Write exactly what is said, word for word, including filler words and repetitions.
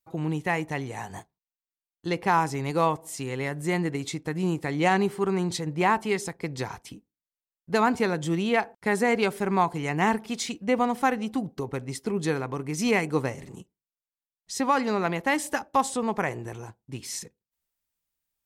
comunità italiana. Le case, i negozi e le aziende dei cittadini italiani furono incendiati e saccheggiati. Davanti alla giuria, Caserio affermò che gli anarchici devono fare di tutto per distruggere la borghesia e i governi. «Se vogliono la mia testa, possono prenderla», disse.